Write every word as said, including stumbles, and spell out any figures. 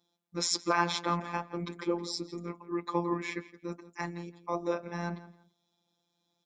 The splashdown happened closer to the recovery ship than any other man.